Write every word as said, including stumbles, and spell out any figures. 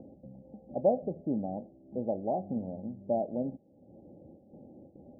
Above the shoe mount is a locking ring that, when